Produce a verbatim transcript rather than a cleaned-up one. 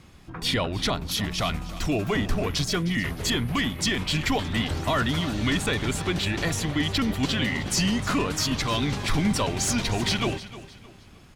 挑战雪山，拓魏拓之疆域，见未见之壮丽。二零一五梅赛德斯奔驰 S U V 征服之旅即刻启程，重走丝绸之路。